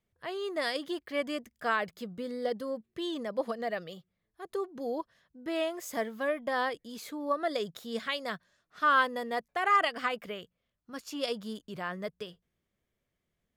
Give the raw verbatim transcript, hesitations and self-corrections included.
ꯑꯩꯅ ꯑꯩꯒꯤ ꯀ꯭ꯔꯦꯗꯤꯠ ꯀꯥꯔꯗꯀꯤ ꯕꯤꯜ ꯑꯗꯨ ꯄꯤꯅꯕ ꯍꯣꯠꯅꯔꯝꯃꯤ, ꯑꯗꯨꯕꯨ ꯕꯦꯡꯛ ꯁꯔꯚꯔꯗ ꯏꯁꯨ ꯑꯃ ꯂꯩꯈꯤ ꯍꯥꯏꯅ ꯍꯥꯟꯅꯅ ꯇꯔꯥꯔꯛ ꯍꯥꯏꯈ꯭ꯔꯦ꯫ ꯃꯁꯤ ꯑꯩꯒꯤ ꯏꯔꯥꯜ ꯅꯠꯇꯦ!